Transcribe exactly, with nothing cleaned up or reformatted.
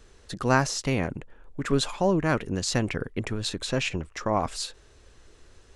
a glass stand, which was hollowed out in the center into a succession of troughs.